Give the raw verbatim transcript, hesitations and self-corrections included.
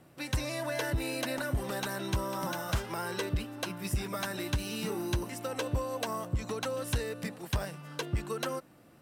Everything where I need in a woman and more. My lady, if you see my lady, oh, it's not no one. You go know say people fine. You go know.